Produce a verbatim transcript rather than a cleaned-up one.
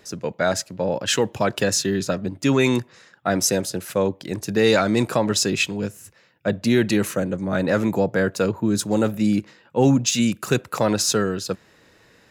It's about basketball, a short podcast series I've been doing. I'm Samson Folk, and today I'm in conversation with a dear, dear friend of mine, Evan Gualberto, who is one of the O G clip connoisseurs.